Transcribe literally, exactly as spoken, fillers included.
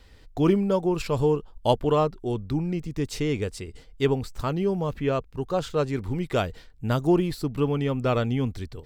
করিমনগর শহর অপরাধ ও দুর্নীতিতে ছেয়ে গেছে এবং স্থানীয় মাফিয়া প্রকাশ রাজের ভূমিকায় নাগোরি সুব্রামানিয়াম দ্বারা নিয়ন্ত্রিত।